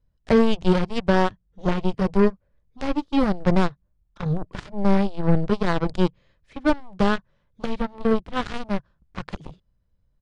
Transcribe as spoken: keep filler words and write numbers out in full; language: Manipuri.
ꯑꯩꯒꯤ ꯑꯔꯤꯕ ꯂꯥꯏꯔꯤꯛ ꯑꯗꯨ ꯂꯥꯏꯔꯤꯛ ꯌꯣꯟꯕꯅ ꯑꯃꯨꯛ ꯍꯟꯅ ꯌꯣꯟꯕ ꯌꯥꯕꯒꯤ ꯐꯤꯚꯝꯗ ꯂꯩꯔꯝꯂꯣꯏꯗ꯭ꯔꯥ ꯍꯥꯏꯅ ꯄꯥꯈꯠꯂꯤ꯫